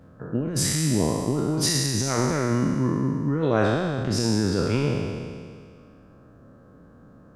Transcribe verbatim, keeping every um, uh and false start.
What does he want? What, what's his desire? We gotta realize we're representatives of him.